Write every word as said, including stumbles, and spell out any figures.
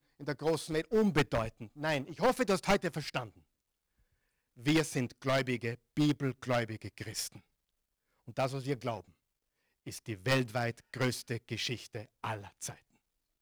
in der großen Welt unbedeutend. Nein, ich hoffe, du hast heute verstanden. Wir sind gläubige, bibelgläubige Christen. Und das, was wir glauben, ist die weltweit größte Geschichte aller Zeiten.